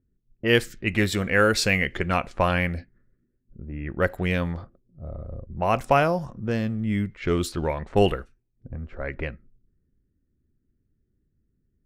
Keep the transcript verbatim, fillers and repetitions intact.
If it gives you an error saying it could not find the Requiem uh, mod file, then you chose the wrong folder, and try again.